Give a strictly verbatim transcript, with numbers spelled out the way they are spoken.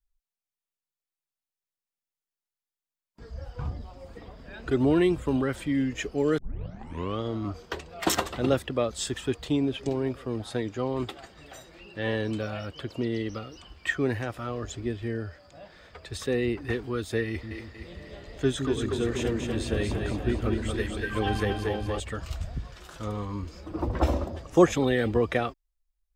Good morning from Refuge Oris. Um, I left about six fifteen this morning from Saint John, and uh, it took me about two and a half hours to get here. To say it was a physical exertion is a complete understatement. It was a ball buster. Um, fortunately, I broke out